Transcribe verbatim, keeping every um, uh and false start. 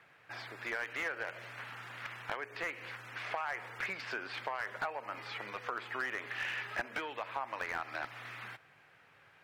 With the idea that I would take five pieces, five elements from the first reading and build a homily on them.